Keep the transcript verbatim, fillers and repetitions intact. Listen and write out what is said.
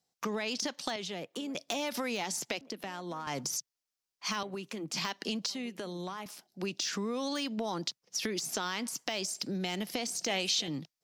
greater pleasure in every aspect of our lives. How we can tap into the life we truly want through science-based manifestation